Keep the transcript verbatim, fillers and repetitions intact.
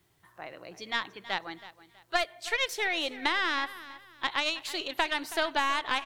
by the way. Did not get that one. But Trinitarian math, I, I actually, in fact, I'm so bad, I